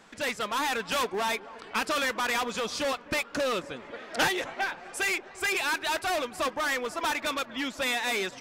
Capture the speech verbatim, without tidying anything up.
Let me tell you something. I had a joke, right? I told everybody I was your short, thick cousin. see, see, I, I told him. So, Brain, when somebody come up to you saying, hey, it's